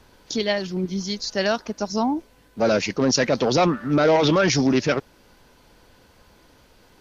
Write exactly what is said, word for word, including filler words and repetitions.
Quel âge, vous me disiez tout à l'heure, quatorze ans? Voilà, j'ai commencé à quatorze ans. Malheureusement, je voulais faire